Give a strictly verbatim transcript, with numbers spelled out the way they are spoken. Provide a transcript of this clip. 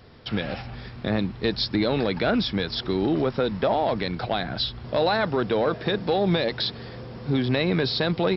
Smith, and it's the only gunsmith school with a dog in class, a Labrador Pit Bull mix, whose name is simply